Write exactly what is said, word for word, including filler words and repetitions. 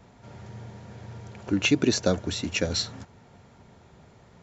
включи приставку сейчас